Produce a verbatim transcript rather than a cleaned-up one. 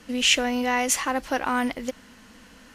I'll be showing you guys how to put on this